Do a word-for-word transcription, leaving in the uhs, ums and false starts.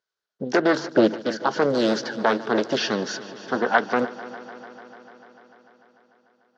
Doublespeak is often used by politicians for the advantage